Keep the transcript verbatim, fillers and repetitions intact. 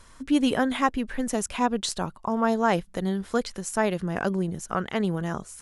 Be the unhappy Princess Cabbage Stalk all my life than inflict the sight of my ugliness on anyone else.